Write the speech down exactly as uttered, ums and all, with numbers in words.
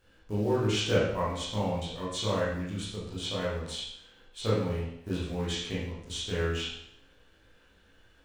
The warder's step on the stones outside reduced them to silence. Suddenly, his voice came up the stairs.